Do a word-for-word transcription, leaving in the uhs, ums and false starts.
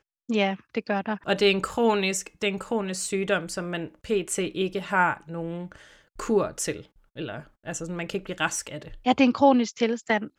Ja, det gør der. Og det er en kronisk, det er en kronisk sygdom, som man pt. Ikke har nogen kur til. Eller, altså, man kan ikke blive rask af det. Ja, det er en kronisk tilstand.